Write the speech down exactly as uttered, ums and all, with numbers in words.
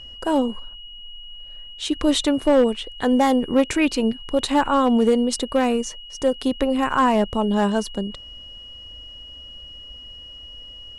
Go." She pushed him forward, and then, retreating, put her arm within Mister Gray's, still keeping her eye upon her husband.